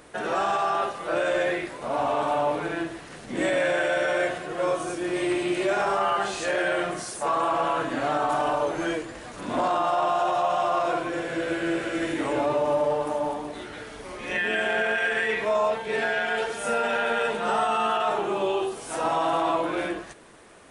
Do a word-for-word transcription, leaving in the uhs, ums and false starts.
Dla Twej chwały niech rozwija się wspaniały Maryjo. Miej w opiece